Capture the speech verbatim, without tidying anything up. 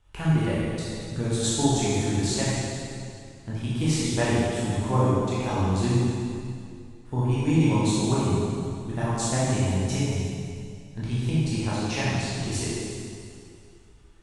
Candidate goes sporting through the set, and he kisses Bennett from the quote to Kalamazoo. For he really wants to win without spending any tin, and he thinks he has a chance to kiss it.